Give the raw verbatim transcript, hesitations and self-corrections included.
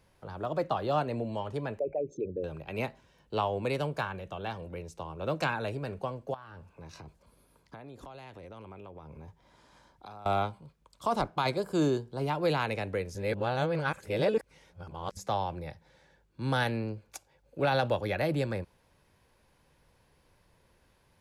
นะครับแล้วก็ไปต่อยอดในมุมมองที่มันใกล้ๆเคียงเดิมเนี่ยอันเนี้ยเราไม่ได้ต้องการในตอนแรกของ brainstorm เราต้องการอะไรที่มันกว้างๆนะครับอันนี้ข้อแรกเลยต้องระมัดระวังนะข้อถัดไปก็คือระยะเวลาในการ brainstorm ว่าแล้วเป็นงัดเขียนเล่นหรือ brainstorm เนี่ยมันเวลาเราบอกว่าอยากได้ไอเดียใหม่